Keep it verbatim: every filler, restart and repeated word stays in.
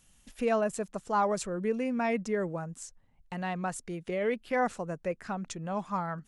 feel as if the flowers were really my dear ones, and I must be very careful that they come to no harm.